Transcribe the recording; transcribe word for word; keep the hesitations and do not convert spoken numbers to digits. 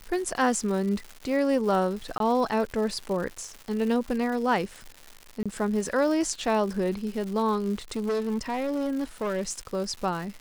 Prince Asmund dearly loved all outdoor sports and an open-air life, and from his earliest childhood he had longed to live entirely in the forest close by.